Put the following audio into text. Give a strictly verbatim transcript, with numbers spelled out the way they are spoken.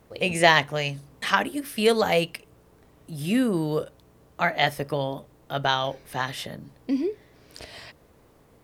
Exactly. How do you feel like you are ethical about fashion? Mm-hmm.